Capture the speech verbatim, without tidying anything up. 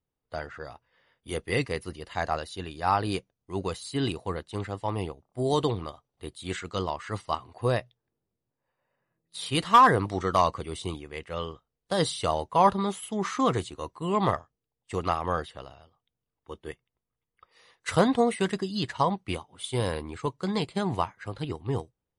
但是啊，也别给自己太大的心理压力。如果心理或者精神方面有波动呢，得及时跟老师反馈。其他人不知道可就信以为真了，但小高他们宿舍这几个哥们儿就纳闷起来了。不对，陈同学这个异常表现，你说跟那天晚上他有没有